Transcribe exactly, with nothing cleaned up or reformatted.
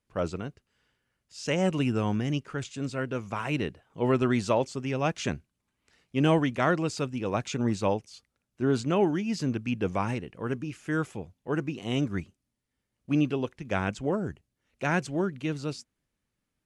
president. Sadly, though, many Christians are divided over the results of the election. You know, regardless of the election results, there is no reason to be divided or to be fearful or to be angry. We need to look to God's Word. God's Word gives us